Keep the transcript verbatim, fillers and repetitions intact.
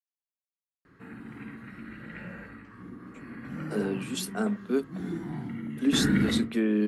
Euh, juste un peu plus de ce que